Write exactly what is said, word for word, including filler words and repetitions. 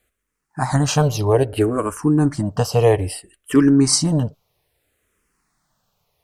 Aḥric amezwar ad d-yawi ɣef unamek n tatrarit, d tulmisin n